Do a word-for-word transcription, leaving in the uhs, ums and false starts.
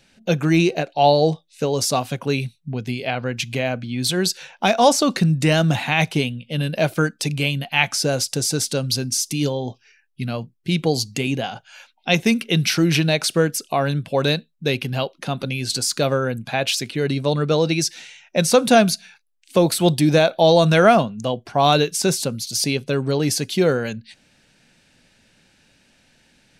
agree at all philosophically with the average Gab users, I also condemn hacking in an effort to gain access to systems and steal, you know, people's data. I think intrusion experts are important. They can help companies discover and patch security vulnerabilities, and sometimes folks will do that all on their own. They'll prod at systems to see if they're really secure, and